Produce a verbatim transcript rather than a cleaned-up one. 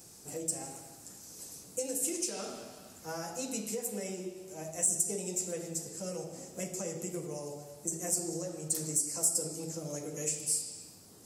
I hate to add. In the future, uh, E B P F may, uh, as it's getting integrated into the kernel, may play a bigger role as it will let me do these custom in-kernel aggregations.